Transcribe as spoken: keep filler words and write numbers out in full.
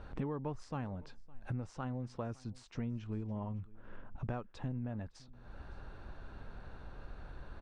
They were both silent, and the silence lasted strangely long, about ten minutes.